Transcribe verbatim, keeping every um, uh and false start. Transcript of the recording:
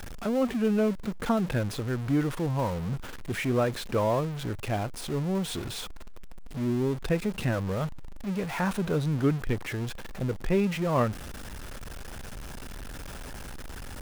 I want you to note the contents of her beautiful home, if she likes dogs or cats or horses. You will take a camera and get half a dozen good pictures and a page yarn.